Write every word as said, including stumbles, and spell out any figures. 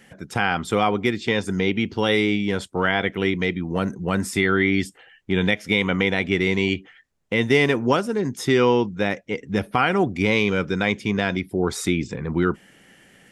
at the time. So I would get a chance to maybe play, you know, sporadically, maybe one one series. You know, next game I may not get any. And then it wasn't until that the final game of the nineteen ninety-four season, and we were